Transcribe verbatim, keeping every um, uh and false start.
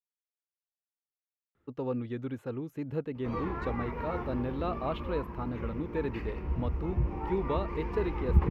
ಭಾರತವನ್ನು ಎದುರಿಸಲು ಸಿದ್ಧತೆಗೆಂದು ಜಮೈಕಾ ತನ್ನೆಲ್ಲ ಆಶ್ರಯ ಸ್ಥಾನಗಳನ್ನು ತೆರೆದಿದೆ ಮತ್ತು ಕ್ಯೂಬಾ ಎಚ್ಚರಿಕೆಯ